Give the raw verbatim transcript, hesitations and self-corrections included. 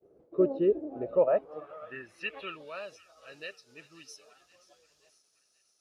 Côtier, mais correct. Des ételoises, Annette m'éblouissait.